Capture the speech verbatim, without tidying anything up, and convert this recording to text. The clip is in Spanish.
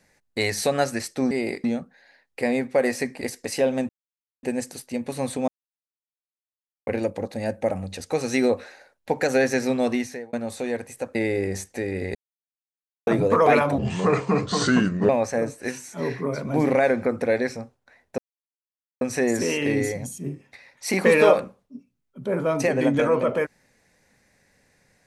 eh, zonas de estudio que a mí me parece que especialmente en estos tiempos son sumamente la oportunidad para muchas cosas. Digo, pocas veces uno dice, bueno, soy artista, eh, este, Hago código de programa. Python, ¿no? Sí, no. No, o sea, es, es- Hago es muy programación. raro encontrar eso. Entonces, Sí, sí, eh, sí. sí, Pero, justo, perdón sí, que te adelante, interrumpa, adelante. pero